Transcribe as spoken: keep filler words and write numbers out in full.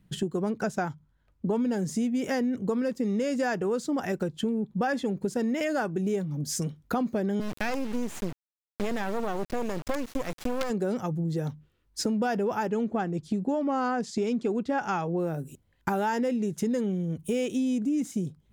shugaban ƙasa, gwamnan C B N, gwamnatin Neja da wasu ma'aikatu bashin kusan naira biliyan hamsin. Kamfanin I D C yana raba wutar lantarki a kewayen garin Abuja. Sun ba da wa'adin kwanaki goma su yanke wuta a wurare. A ranar Litinin A E D C